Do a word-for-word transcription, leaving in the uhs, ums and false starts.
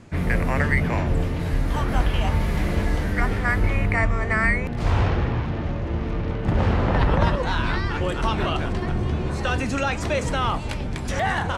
And on a recall. Hong here. Rocinante, Guy Molinari. Boy, Papa. Starting to like space now. Yeah!